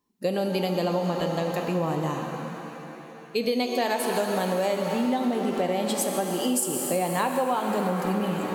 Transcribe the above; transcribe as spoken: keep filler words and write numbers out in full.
Ganon din ang dalawang matandang katiwala. Idineklara si Don Manuel bilang may diferensya sa pag-iisip kaya nagawa ang ganong krimen.